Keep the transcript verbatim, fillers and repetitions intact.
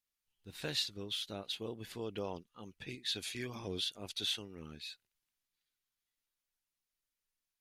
The festival starts well before dawn and peaks a few hours after sunrise.